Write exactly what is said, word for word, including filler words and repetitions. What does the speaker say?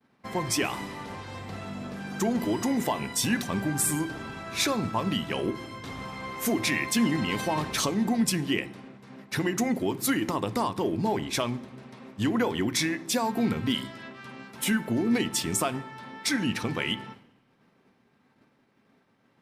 方向。中国中纺集团公司上榜理由：复制经营棉花成功经验，成为中国最大的大豆贸易商，油料油脂加工能力居国内前三，致力成为